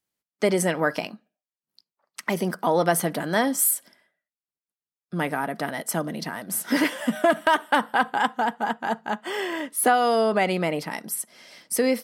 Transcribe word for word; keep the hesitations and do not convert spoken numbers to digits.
that isn't working. I think all of us have done this. My God, I've done it so many times. So many, many times. So if